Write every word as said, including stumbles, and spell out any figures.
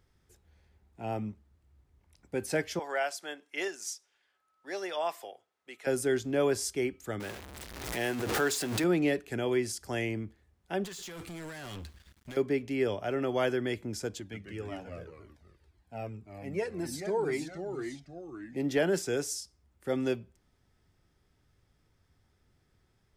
Um, but sexual harassment is really awful because there's no escape from it. And the person doing it can always claim, I'm just joking around. No big deal. I don't know why they're making such a big, big deal, deal out of it. Um, um, and yet in this story, story, story, in Genesis, from the